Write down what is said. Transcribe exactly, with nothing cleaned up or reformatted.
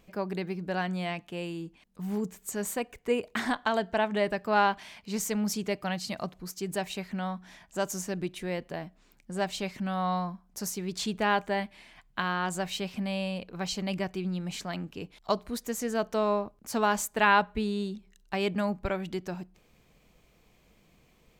jako kdybych byla nějaký vůdce sekty, ale pravda je taková, že si musíte konečně odpustit za všechno, za co se bičujete, za všechno, co si vyčítáte a za všechny vaše negativní myšlenky. Odpusťte si za to, co vás trápí a jednou provždy to